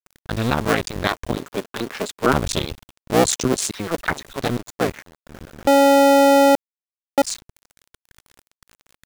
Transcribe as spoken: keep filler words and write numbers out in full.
and elaborating that point with anxious gravity was to receive a practical demonstration.